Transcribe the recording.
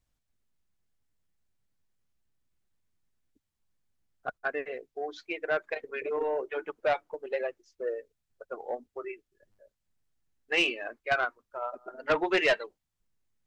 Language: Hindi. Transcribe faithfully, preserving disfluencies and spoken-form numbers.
अरे वो उसकी एक रात का एक वीडियो यूट्यूब पे आपको मिलेगा जिसपे मतलब ओमपुरी नहीं है, क्या नाम है उसका, रघुवीर यादव।